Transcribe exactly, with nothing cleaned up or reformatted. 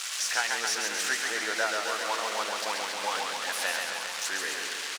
It's kind of listening to Freak Radio dot one oh one point one F M, Free Radio.